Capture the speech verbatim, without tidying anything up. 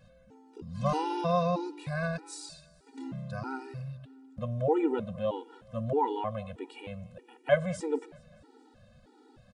all cats died. The more you read the bill, the more alarming it became. Every single